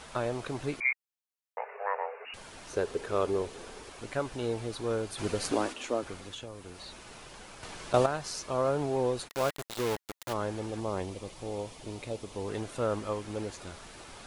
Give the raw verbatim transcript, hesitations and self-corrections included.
I am completely, said the Cardinal, accompanying his words with a slight shrug of the shoulders. Alas, our own wars quite absorb the time and the mind of a poor, incapable, infirm old minister.